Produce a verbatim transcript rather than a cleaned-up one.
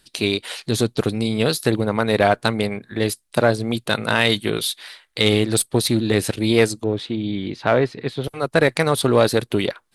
que los otros niños de alguna manera también les transmitan a ellos eh, los posibles riesgos y, ¿sabes? Eso es una tarea que no solo va a ser tuya.